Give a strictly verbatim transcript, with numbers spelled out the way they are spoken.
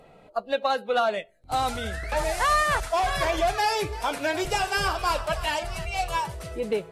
अपने पास बुला ले। आमीन। नहीं, हमने नहीं जाना, हमारे पास टाइम नहीं है। ये देख